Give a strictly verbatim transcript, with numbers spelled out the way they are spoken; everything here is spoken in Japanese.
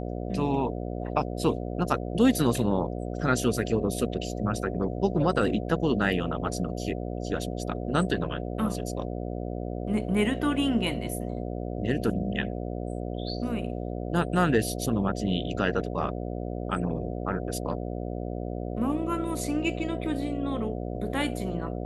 と、あ、そう、なんか、ドイツのその話を先ほどちょっと聞きましたけど、僕まだ行ったことないような街の気、気がしました。なんという名前の街ですか？ね、ネルトリンゲンですね。ネルトリンゲン。はい。な、なんでその街に行かれたとか、あの、あるんですか？漫画の進撃の巨人の舞台地になっ